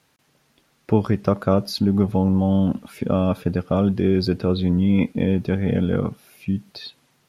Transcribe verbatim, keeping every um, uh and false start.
Pour Rita Katz, le gouvernement fédéral des États-Unis est derrière leur fuite.